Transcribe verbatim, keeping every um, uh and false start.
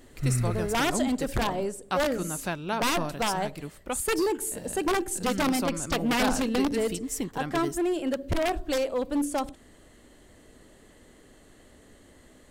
Mm. The large enterprise att kunna fälla för ett så här grovt brott. Signex, Signex Datamatics Technology Limited, a company in the pure play open software